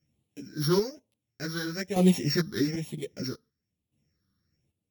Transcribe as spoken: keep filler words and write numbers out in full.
So, also er sagt ja auch nicht, ich habe, ich möchte, ge- also